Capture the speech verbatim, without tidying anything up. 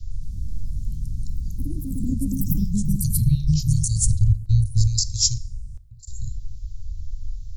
Это видел чувака, который дал из москвича.